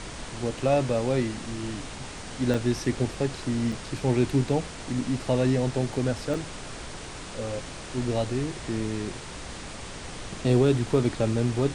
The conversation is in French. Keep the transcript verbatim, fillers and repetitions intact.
boîte là, bah ouais, il, il avait ses contrats qui, qui changeaient tout le temps. Il, il travaillait en tant que commercial, euh, au gradé, et, et ouais, du coup avec la même boîte,